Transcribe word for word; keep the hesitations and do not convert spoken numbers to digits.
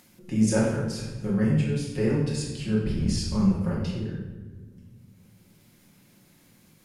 These efforts, the Rangers failed to secure peace on the frontier.